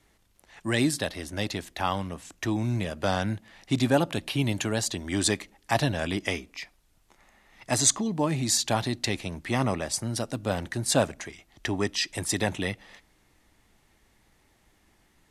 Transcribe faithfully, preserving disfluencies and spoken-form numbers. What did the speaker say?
Raised at his native town of Thun near Bern, he developed a keen interest in music at an early age. As a schoolboy, he started taking piano lessons at the Bern Conservatory, to which, incidentally,